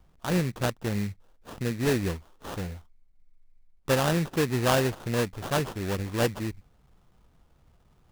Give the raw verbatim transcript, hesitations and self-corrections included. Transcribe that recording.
I am Captain Snegiryov, sir. But I am still desirous to know precisely what has led you